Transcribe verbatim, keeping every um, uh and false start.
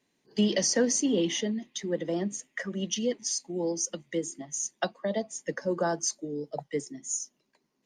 The Association to Advance Collegiate Schools of Business accredits the Kogod School of Business.